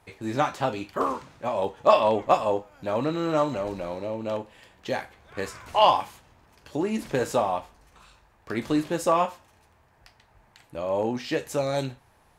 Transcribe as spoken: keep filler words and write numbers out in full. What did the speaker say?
Because he's not Tubby. Uh-oh, uh-oh, uh-oh. No, no, no, no, no, no, no, no. Jack, piss off. Please piss off. Pretty please piss off? No shit, son.